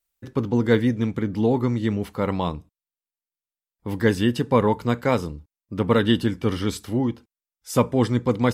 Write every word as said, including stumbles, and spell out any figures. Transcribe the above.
под благовидным предлогом ему в карман. В газете порок наказан, добродетель торжествует, сапожный подмастерье